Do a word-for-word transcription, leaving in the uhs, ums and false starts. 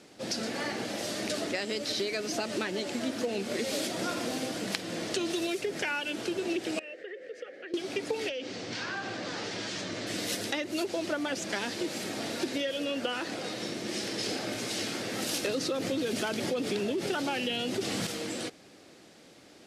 Que a gente chega, não sabe mais nem o que compre. Tudo muito caro, tudo muito barato, a gente não sabe mais nem o que comer. A gente não compra mais carne, o dinheiro não dá. Eu sou aposentada e continuo trabalhando.